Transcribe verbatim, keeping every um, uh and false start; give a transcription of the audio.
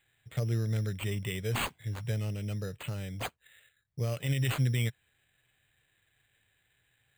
You probably remember Jay Davis, who's been on a number of times. Well, in addition to being